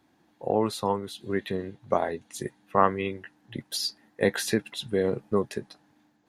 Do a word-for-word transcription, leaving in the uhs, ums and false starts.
All songs written by The Flaming Lips, except where noted.